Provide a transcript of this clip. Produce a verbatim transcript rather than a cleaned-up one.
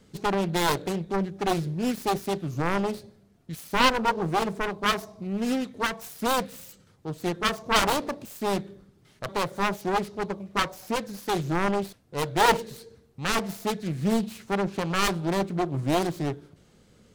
Para ter uma ideia, tem em torno de três mil e seiscentos homens, e só no meu governo foram quase mil e quatrocentos, ou seja, quase quarenta por cento. A Perforce hoje conta com quatrocentos e seis homens, é, destes, mais de cento e vinte foram chamados durante o meu governo, ou seja,